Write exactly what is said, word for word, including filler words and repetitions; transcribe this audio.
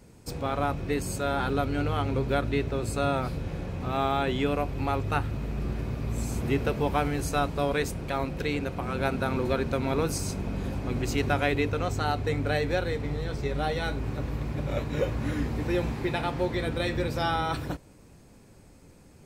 Para at least uh, alam nyo no, ang lugar dito sa uh, Europe, Malta. Dito po kami sa tourist country. Napakagandang lugar ito mga lods. Magbisita kayo dito no, sa ating driver. Tingnan nyo si Ryan. Ito yung pinakapogi na driver sa